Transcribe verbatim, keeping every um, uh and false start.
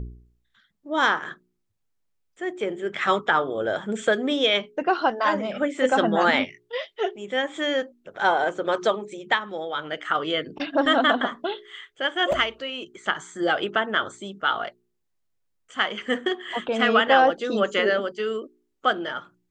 哇，这简直考倒我了，很神秘耶。这个很难诶，会是什么诶？你这是呃什么终极大魔王的考验？这个猜对傻死了一半脑细胞诶，猜猜完了我就我觉得我就笨了。